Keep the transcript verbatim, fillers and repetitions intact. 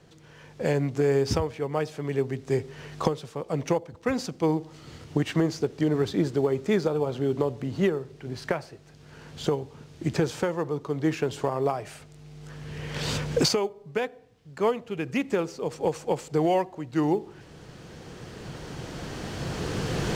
And uh, some of you are might familiar with the concept of anthropic principle, which means that the universe is the way it is, otherwise we would not be here to discuss it. So it has favorable conditions for our life. So back, going to the details of, of, of the work we do,